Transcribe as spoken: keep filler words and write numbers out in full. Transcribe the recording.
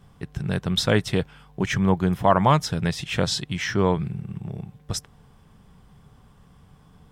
Это, на этом сайте очень много информации, она сейчас еще